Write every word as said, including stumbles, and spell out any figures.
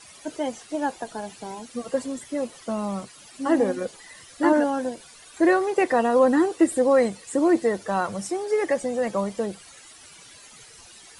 ホテル好きだったからさ。私も好きだった。うん、ある？なんかあるある。それを見てから、うわ、なんてすごい、すごいというか、もう信じるか信じないか置いといて、